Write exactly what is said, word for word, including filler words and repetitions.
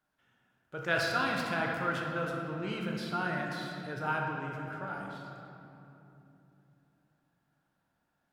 But that science tag person doesn't believe in science as I believe in Christ.